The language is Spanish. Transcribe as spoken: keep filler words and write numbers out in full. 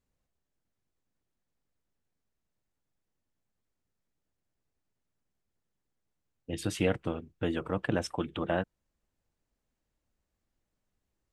Eso es cierto, pues yo creo que las culturas,